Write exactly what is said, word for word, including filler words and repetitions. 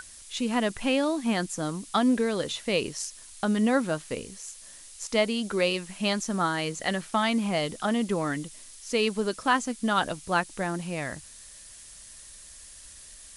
She had a pale, handsome, ungirlish face, a Minerva face, steady, grave, handsome eyes, and a fine head unadorned, save with a classic knot of black-brown hair.